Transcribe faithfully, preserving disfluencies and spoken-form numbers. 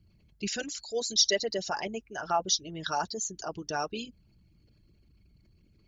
Die fünf großen Städte der Vereinigten Arabischen Emirate sind Abu Dhabi